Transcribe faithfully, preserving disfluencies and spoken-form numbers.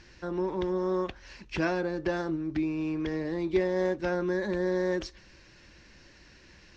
کردم بیمه غمت